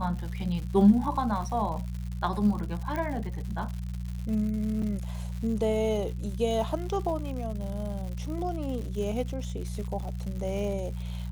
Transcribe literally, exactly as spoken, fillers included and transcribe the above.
한테 괜히 너무 화가 나서 나도 모르게 화를 내게 된다? 음. 근데 이게 한두 번이면은 충분히 이해해 줄 수 있을 것 같은데